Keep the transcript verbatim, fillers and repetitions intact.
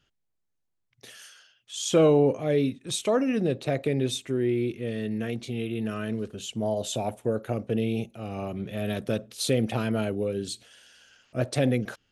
So I started in the tech industry in nineteen eighty-nine with a small software company. Um, and at that same time, I was attending